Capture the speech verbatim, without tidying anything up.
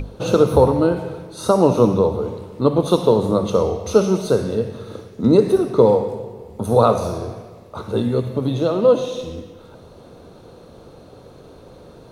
Reformy samorządowej. No bo co to oznaczało? Przerzucenie nie tylko władzy, ale i odpowiedzialności